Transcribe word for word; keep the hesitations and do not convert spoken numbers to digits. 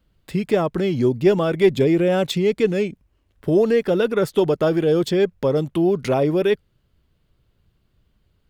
થી કે આપણે યોગ્ય માર્ગે જઈ રહ્યા છીએ કે નહીં. ફોન એક અલગ રસ્તો બતાવી રહ્યો છે પરંતુ ડ્રાઈવરે